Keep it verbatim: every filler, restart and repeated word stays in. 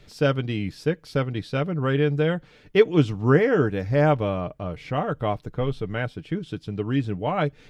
seventy-six, seventy-seven, right in there. It was rare to have a, a shark off the coast of Massachusetts, and the reason why